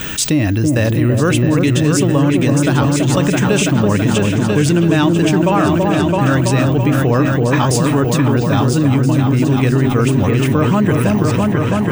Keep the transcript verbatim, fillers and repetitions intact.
understand is that a reverse mortgage is a loan against the house. It's like a traditional mortgage. There's an amount that you're borrowing. In our example before, houses worth two hundred thousand dollars, you might be able to get a reverse mortgage for one hundred thousand dollars.